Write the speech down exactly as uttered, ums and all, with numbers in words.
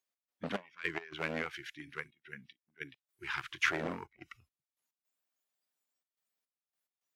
In twenty-five years, when you're fifteen, twenty, twenty, twenty, we have to train our people.